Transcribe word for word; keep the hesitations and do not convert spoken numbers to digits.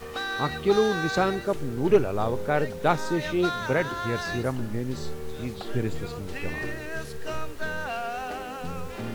اکھ کِلوٗ نِسان کپ نوٗڈل علاوٕ کر دَہ سیشے برٛٮ۪ڈ ہیر سِرم میٲنِس چیٖزٕ فہرستس منٛز جمع۔